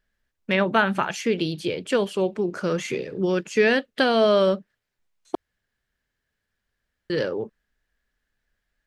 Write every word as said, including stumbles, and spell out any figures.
没有办法去理解，就说不科学。我觉得